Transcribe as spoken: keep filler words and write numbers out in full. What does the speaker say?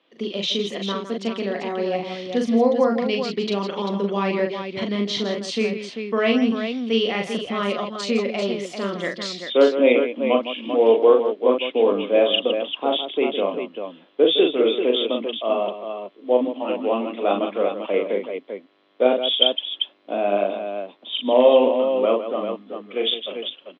the issues in that particular area. Does more work need to be done on the wider peninsula to bring the uh, supply up to a standard? Certainly, much more work, much more investment has to be done. This is the replacement of one point one kilometre of piping. That's uh, small and welcome replacement.